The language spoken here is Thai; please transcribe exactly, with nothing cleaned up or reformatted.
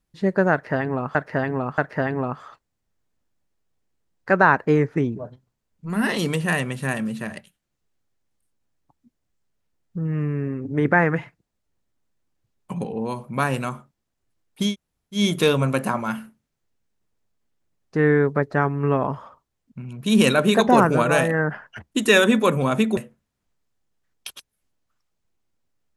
ไม่ใช่กระดาษแข็งเหรอขัดแข็งเหรอขัดแข็งเหรอกระดาษ เอ โฟร์ ไม่ไม่ใช่ไม่ใช่ไม่ใช่อืมมีใบไหมโอ้โหใบ้เนาะพี่พี่เจอมันประจำอ่ะเจอประจำเหรออืมพี่เห็นแล้วพี่ก็ปกระดาษอะไรวดหัวด้วยอ่ะพี่เจอแล้วพี่ปวดหัวพี่กลัว